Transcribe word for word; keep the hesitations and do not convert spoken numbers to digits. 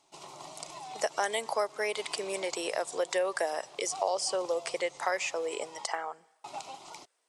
The unincorporated community of Ladoga is also located partially in the town.